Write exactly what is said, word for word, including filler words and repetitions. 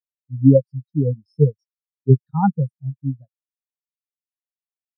in U F C two eighty-six with contest entries at